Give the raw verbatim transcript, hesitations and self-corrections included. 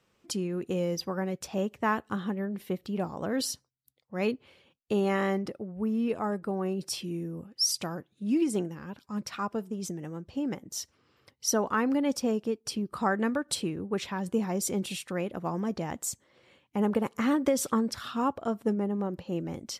do is we're going to take that one hundred fifty dollars, right? And we are going to start using that on top of these minimum payments. So I'm going to take it to card number two, which has the highest interest rate of all my debts. And I'm going to add this on top of the minimum payment.